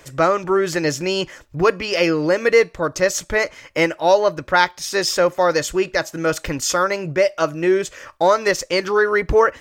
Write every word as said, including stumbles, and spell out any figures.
bone bruise in his knee, would be a limited participant in all of the practices so far this week. That's the most concerning bit of news on this injury report.